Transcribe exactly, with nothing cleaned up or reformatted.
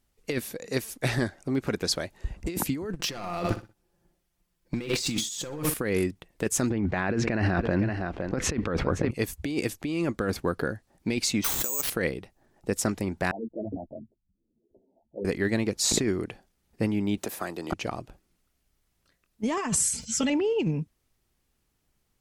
if, if, let me put it this way. If your job makes you so afraid that something bad is going to happen, happen, let's say birth working. If be, if being a birth worker makes you so afraid that something bad is going to happen, or that you're going to get sued, then you need to find a new job. Yes, that's what I mean.